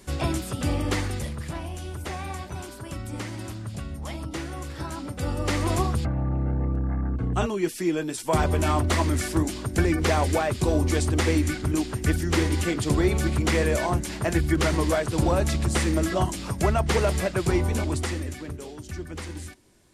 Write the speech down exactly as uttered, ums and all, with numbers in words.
I know you're feeling this vibe and now I'm coming through. Blinged out white gold dressed in baby blue. If you really came to rave, we can get it on. And if you memorize the words, you can sing along. When I pull up at the rave, you know it's tinted windows driven to the